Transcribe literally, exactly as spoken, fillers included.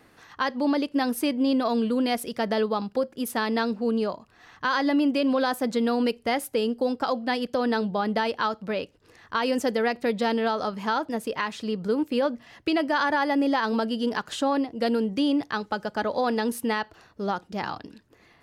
at bumalik ng Sydney noong Lunes ikadalawamput isa ng Hunyo. Aalamin din mula sa genomic testing kung kaugnay ito ng Bondi outbreak. Ayon sa Director General of Health na si Ashley Bloomfield, pinag-aaralan nila ang magiging aksyon, ganun din ang pagkakaroon ng snap lockdown.